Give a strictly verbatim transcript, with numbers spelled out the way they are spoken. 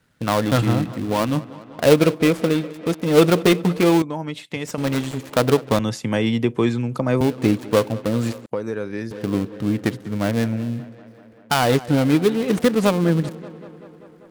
final ali uhum. de, de um ano. Aí eu dropei, eu falei, tipo assim, eu dropei porque eu normalmente tenho essa mania de ficar dropando, assim, mas depois eu nunca mais voltei. Tipo, eu acompanho os spoilers às vezes pelo Twitter e tudo mais, mas não... Ah, esse meu amigo, ele, ele sempre usava o mesmo...